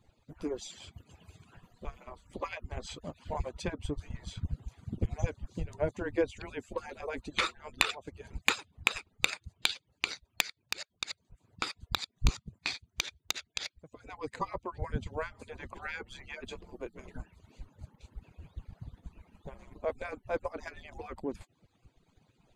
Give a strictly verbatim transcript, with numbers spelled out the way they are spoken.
this uh, flatness on the tips of these. And that, you know, after it gets really flat, I like to just round it off again. I find that with copper, when it's rounded, it grabs the edge a little bit better. Um, I've not, I've not had any luck with